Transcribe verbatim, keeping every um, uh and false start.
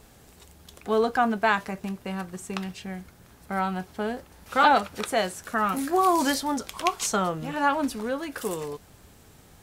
Well, look on the back. I think they have the signature. Or on the foot. Kronk. Oh, it says Kronk. Whoa, this one's awesome. Yeah, that one's really cool.